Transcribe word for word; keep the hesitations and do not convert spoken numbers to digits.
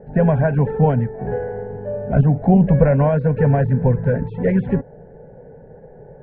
Tema radiofônico. Mas o culto para nós é o que é mais importante. E é isso que